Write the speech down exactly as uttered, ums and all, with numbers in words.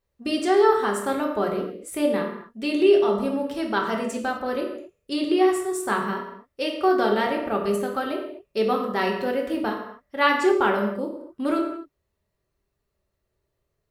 ବିଜୟ ହାସଲ ପରେ ସେନା ଦିଲ୍ଲୀ ଅଭିମୁଖେ ବାହାରିଯିବା ପରେ ଇଲିୟାସ ଶାହ ଏକଦଲାରେ ପ୍ରବେଶ କଲେ ଏବଂ ଦାୟିତ୍ୱରେ ଥିବା ରାଜ୍ୟପାଳଙ୍କୁ ମୃ